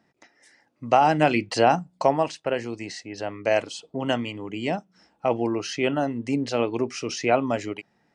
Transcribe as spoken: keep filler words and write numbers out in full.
Va analitzar com els prejudicis envers una minoria evolucionen dins el grup social majoritari.